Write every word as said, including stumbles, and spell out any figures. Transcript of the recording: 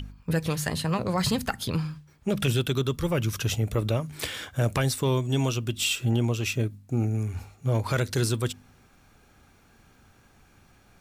W jakim sensie? No właśnie w takim. No ktoś do tego doprowadził wcześniej, prawda? Państwo nie może być, nie może się no, charakteryzować